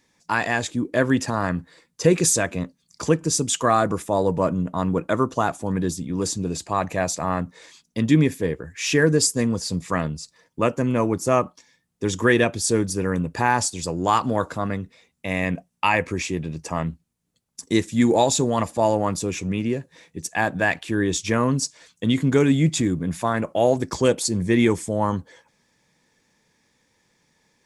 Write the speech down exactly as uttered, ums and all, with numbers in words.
I ask you every time, take a second, click the subscribe or follow button on whatever platform it is that you listen to this podcast on. And do me a favor, share this thing with some friends. Let them know what's up. There's great episodes that are in the past. There's a lot more coming, and I appreciate it a ton. If you also want to follow on social media, it's at That Curious Jones, and you can go to YouTube and find all the clips in video form